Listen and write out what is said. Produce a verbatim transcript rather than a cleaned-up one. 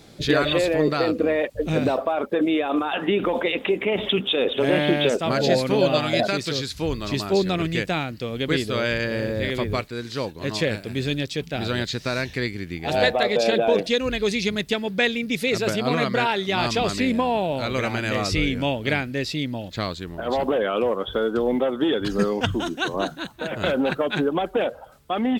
ci hanno sfondato sempre eh. da parte mia, ma dico che, che, che è successo? Eh, che è successo? Ma buono, ci sfondano ogni tanto, ci sfondano, ci sfondano ogni tanto, capito? Questo è, eh, fa parte del gioco, eh, no? Certo, eh, bisogna accettare bisogna accettare anche le critiche. Aspetta eh, che vabbè, c'è dai. il portierone, così ci mettiamo belli in difesa. Vabbè, Simone allora Braglia, me, ciao Simo. Allora grande me ne vado Simo, io. grande Simo. Ciao Simo. Eh, vabbè, allora se devo andare via dico subito. Eh. Eh, ma te, ma mi